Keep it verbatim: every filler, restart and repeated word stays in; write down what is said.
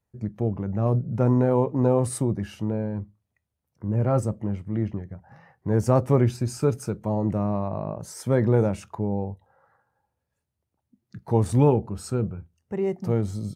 pogled, da ne, ne osudiš, ne, ne razapneš bližnjega, ne zatvoriš si srce pa onda sve gledaš ko, ko zlo oko sebe. Prijetno. To je